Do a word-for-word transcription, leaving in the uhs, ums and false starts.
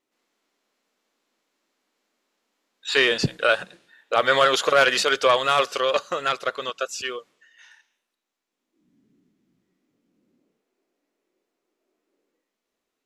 Sì, sì, eh, la memoria muscolare di solito ha un altro- un'altra connotazione.